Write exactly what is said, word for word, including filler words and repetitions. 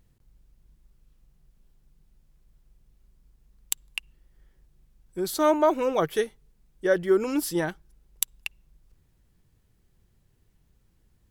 Nson ba ho nwɔtwe yɛ aduonum nsia.